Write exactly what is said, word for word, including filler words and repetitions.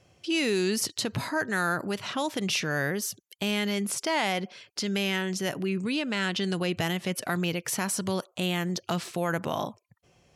refuse to partner with health insurers and instead demand that we reimagine the way benefits are made accessible and affordable.